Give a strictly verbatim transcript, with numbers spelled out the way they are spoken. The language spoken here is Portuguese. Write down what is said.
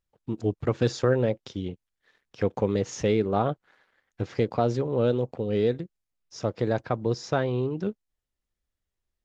O professor, né, que, que eu comecei lá, eu fiquei quase um ano com ele, só que ele acabou saindo